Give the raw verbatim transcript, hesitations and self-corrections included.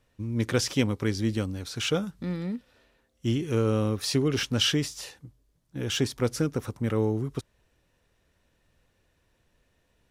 микросхемы, произведенные в США, mm-hmm. и э, всего лишь на шесть процентов от мирового выпуска